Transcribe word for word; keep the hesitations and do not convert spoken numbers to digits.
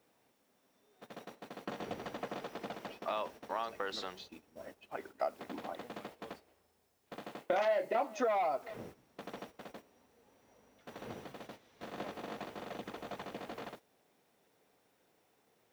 Oh, wrong person. Hey, dump truck!